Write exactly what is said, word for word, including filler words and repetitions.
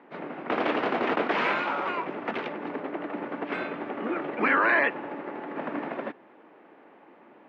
We're in!